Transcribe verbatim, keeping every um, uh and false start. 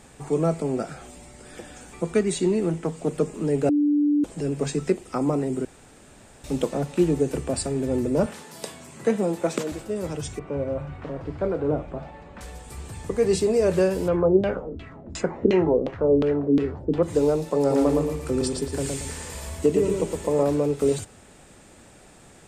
sempurna atau enggak. Oke, di sini untuk kutub negatif dan positif aman ya bro. Untuk aki juga terpasang dengan benar. Oke, langkah selanjutnya yang harus kita perhatikan adalah apa? Oke, di sini ada namanya screen wall atau yang disebut dengan pengaman kelistrikan. Jadi untuk pengaman kelistrikan